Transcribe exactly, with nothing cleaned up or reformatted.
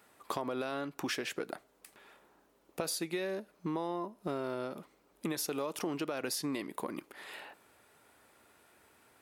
کاملا پوشش بدن. پس دیگه ما این اصطلاحات رو اونجا بررسی نمی کنیم.